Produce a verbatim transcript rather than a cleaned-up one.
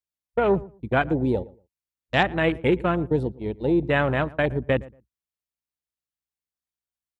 So she got the wheel. That night, Hakon Grizzlebeard laid down outside her bedroom.